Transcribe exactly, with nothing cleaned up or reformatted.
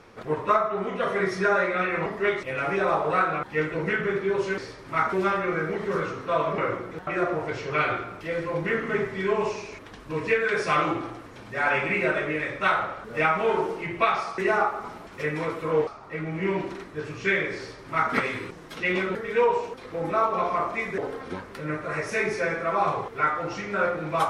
Por tanto, mucha felicidad en el año dos mil veinte, en la vida laboral, que el dos mil veintidós es más que un año de muchos resultados nuevos, en la vida profesional, que el dos mil veintidós nos llene de salud, de alegría, de bienestar, de amor y paz, ya en nuestro, en unión de sus seres más queridos. Que en el dos mil veintidós pongamos a partir de en nuestras esencias de trabajo la consigna de combate.